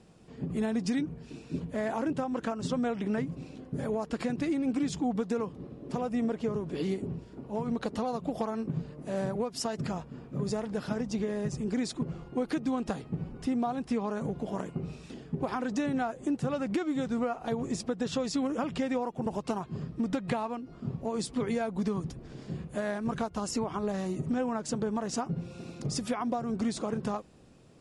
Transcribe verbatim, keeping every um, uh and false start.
inaanay jirin arinta markaan isla meel dhignay waa ta keentay in Ingiriisku uu bedelo taladii markii hore bixiyay oo imika talada ku qoran website-ka wasaaradda khaarijiga ee Ingiriisku way ka duwan tahay tii maalintii hore uu ku qoray waxaan rajaynaynaa in talada gabigeeduba ay isbedesho si halkeedii hore ku noqotona muddo gaaban oo isbuuciyaa gudahood marka taasi waxaan leeyahay meel wanaagsan bay maraysaa si fiican baan Ingiriisku arinta